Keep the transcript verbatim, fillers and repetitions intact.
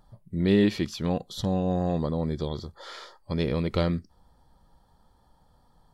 Mais effectivement, sans... Bah non, on est dans... On est, on est quand même...